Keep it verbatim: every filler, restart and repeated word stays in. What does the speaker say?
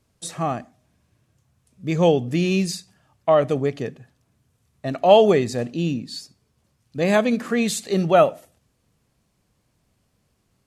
High. Behold, these are the wicked, and always at ease. They have increased in wealth.